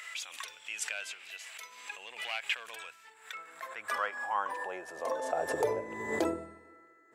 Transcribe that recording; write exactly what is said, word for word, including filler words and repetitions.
or something. These guys are just a little black turtle with big bright orange blazes on the sides of it.